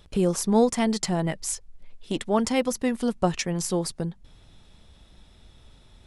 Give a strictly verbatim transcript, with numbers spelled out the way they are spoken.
Peel small tender turnips. Heat one tablespoonful of butter in a saucepan.